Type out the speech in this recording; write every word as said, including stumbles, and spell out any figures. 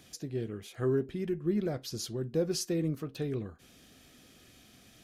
Investigators, her repeated relapses were devastating for Taylor.